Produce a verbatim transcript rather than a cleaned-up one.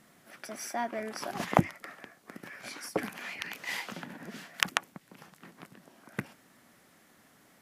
to seven, so just